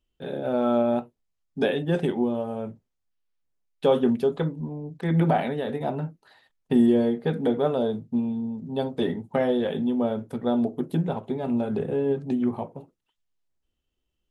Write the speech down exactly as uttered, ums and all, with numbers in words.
Ờ, để giới thiệu ờ, cho dùng cho cái cái đứa bạn nó dạy tiếng Anh đó. Thì ờ, cái đợt đó là ừm, nhân tiện khoe vậy, nhưng mà thực ra mục đích chính là học tiếng Anh là để đi du học đó.